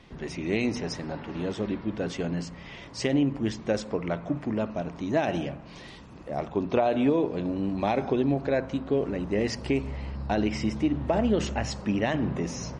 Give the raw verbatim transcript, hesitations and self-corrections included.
Presidencias, senaturías o diputaciones sean impuestas por la cúpula partidaria. Al contrario, en un marco democrático, la idea es que al existir varios aspirantes